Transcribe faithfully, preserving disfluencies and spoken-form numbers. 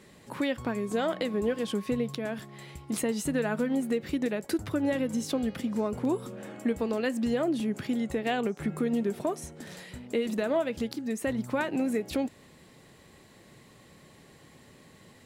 Queer parisien est venu réchauffer les cœurs. Il s'agissait de la remise des prix de la toute première édition du prix Goncourt, le pendant lesbien du prix littéraire le plus connu de France. Et évidemment, avec l'équipe de Saliquoi, nous étions